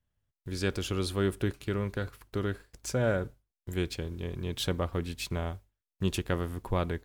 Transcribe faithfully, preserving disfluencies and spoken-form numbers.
wizja też rozwoju w tych kierunkach, w których chcę. Wiecie, nie, nie trzeba chodzić na nieciekawe wykłady,